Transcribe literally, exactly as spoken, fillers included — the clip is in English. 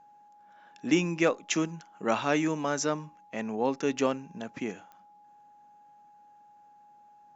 Ling Geok Choon, Rahayu Mahzam, and Walter John Napier.